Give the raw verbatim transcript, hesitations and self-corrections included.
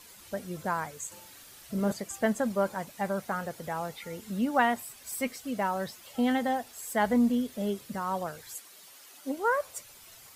But you guys, the most expensive book I've ever found at the Dollar Tree, U S sixty dollars, Canada seventy-eight dollars. What?